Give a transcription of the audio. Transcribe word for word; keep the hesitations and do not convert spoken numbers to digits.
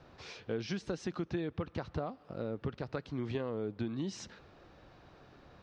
Euh, juste à ses côtés, Paul Carta, euh, Paul Carta qui nous vient euh, de Nice.